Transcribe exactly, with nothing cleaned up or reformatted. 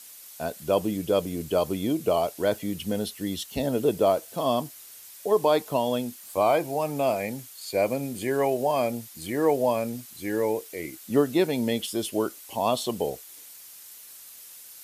at w w w dot refuge ministries canada dot com or by calling five one nine, seven zero one, zero one zero eight. Your giving makes this work possible.